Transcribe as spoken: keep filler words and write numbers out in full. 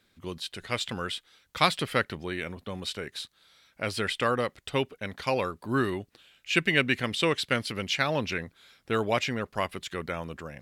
goods to customers cost-effectively and with no mistakes. As their startup, Taupe and Color, grew, shipping had become so expensive and challenging, they were watching their profits go down the drain.